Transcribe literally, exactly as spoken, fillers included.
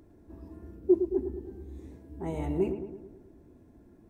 Ayan, may